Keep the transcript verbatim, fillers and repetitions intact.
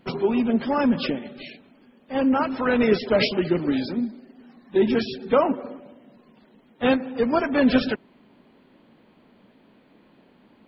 believe in climate change. And not for any especially good reason. They just don't. And it would have been just a